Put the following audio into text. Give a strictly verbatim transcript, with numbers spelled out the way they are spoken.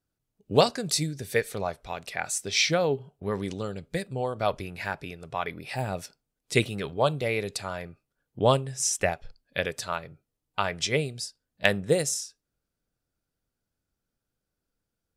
Welcome to the Fit for Life podcast, the show where we learn a bit more about being happy in the body we have, taking it one day at a time, one step at a time. I'm James, and this